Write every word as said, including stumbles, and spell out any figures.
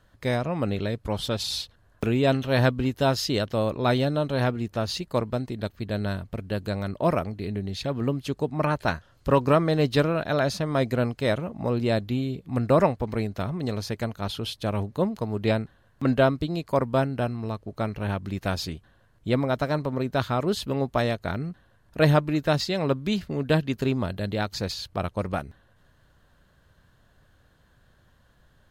Care menilai proses berian rehabilitasi atau layanan rehabilitasi korban tindak pidana perdagangan orang di Indonesia belum cukup merata. Program Manager L S M Migrant Care, Mulyadi, mendorong pemerintah menyelesaikan kasus secara hukum, kemudian mendampingi korban dan melakukan rehabilitasi. Ia mengatakan pemerintah harus mengupayakan rehabilitasi yang lebih mudah diterima dan diakses para korban.